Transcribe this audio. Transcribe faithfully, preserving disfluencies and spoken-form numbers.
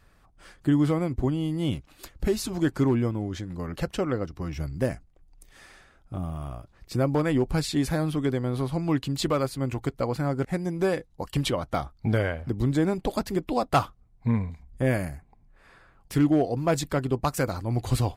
그리고서는 본인이 페이스북에 글 올려놓으신 걸 캡처를 해가지고 보여주셨는데, 어, 지난번에 요파씨 사연 소개되면서 선물 김치 받았으면 좋겠다고 생각을 했는데, 어, 김치가 왔다. 네. 근데 문제는 똑같은 게 또 왔다. 음. 예. 들고 엄마 집 가기도 빡세다. 너무 커서.